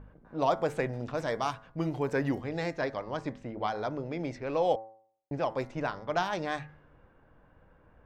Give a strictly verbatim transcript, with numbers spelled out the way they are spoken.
ร้อยเปอร์เซ็นต์มึงเข้าใจปะมึงควรจะอยู่ให้แน่ใจก่อนว่าสิบสี่วันแล้วมึงไม่มีเชื้อโรคมึงจะออกไปทีหลังก็ได้ไง